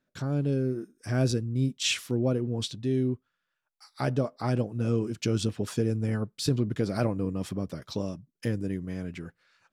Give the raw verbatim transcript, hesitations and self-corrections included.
kind of has a niche for what it wants to do. I don't, I don't know if Joseph will fit in there simply because I don't know enough about that club and the new manager.